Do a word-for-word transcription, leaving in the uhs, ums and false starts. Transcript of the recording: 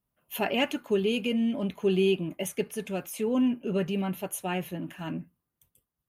Verehrte Kolleginnen und Kollegen, es gibt Situationen, über die man verzweifeln kann.